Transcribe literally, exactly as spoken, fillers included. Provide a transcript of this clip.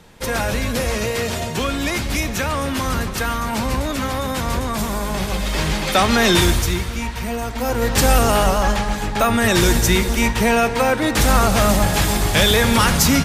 तमे लुची की खेल करुच तमे लुची की खेल करुच हेले माछी